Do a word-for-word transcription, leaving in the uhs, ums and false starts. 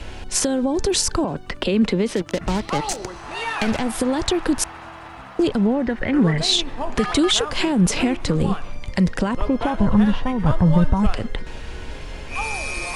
Sir Walter Scott came to visit the artist, and as the latter could speak a word of English, the two shook hands heartily and clapped each other on the shoulder as they parted.